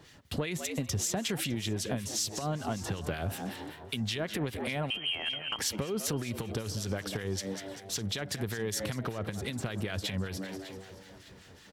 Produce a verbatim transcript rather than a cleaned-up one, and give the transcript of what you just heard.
placed into centrifuges and spun until death, injected with animal, exposed to lethal doses of X-rays, subjected to various chemical weapons inside gas chambers,